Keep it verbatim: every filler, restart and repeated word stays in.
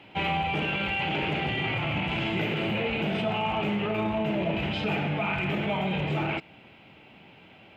Slap body, the bones.